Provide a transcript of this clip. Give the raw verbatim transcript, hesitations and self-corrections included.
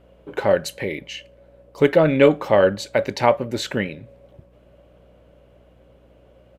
Cards page. Click on Note Cards at the top of the screen.